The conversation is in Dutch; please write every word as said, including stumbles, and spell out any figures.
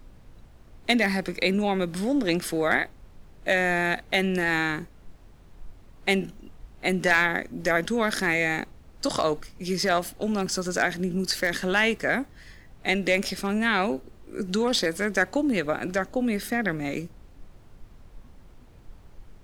En daar heb ik enorme bewondering voor. Uh, en, uh, en, en daar, daardoor ga je toch ook jezelf, ondanks dat het eigenlijk niet moet vergelijken. En denk je van, nou, doorzetten, daar kom je, daar kom je verder mee.